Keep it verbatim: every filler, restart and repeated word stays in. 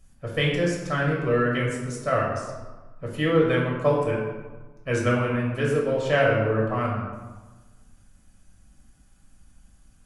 a faintest tiny blur against the stars, a few of them occulted, as though an invisible shadow were upon them.